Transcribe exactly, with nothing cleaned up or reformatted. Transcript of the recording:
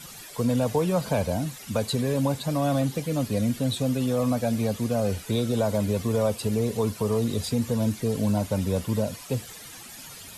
Con el apoyo a Jara, Bachelet demuestra nuevamente que no tiene intención de llevar una candidatura, desde que la candidatura de Bachelet hoy por hoy es simplemente una candidatura test.